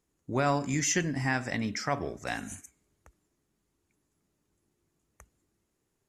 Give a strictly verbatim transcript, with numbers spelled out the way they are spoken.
Well, you shouldn't have any trouble, then.